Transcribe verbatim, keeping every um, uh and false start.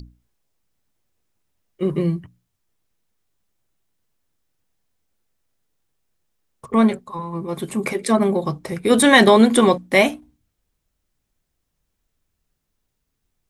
응, 응. 그러니까, 맞아. 좀 괜찮은 것 같아. 요즘에 너는 좀 어때?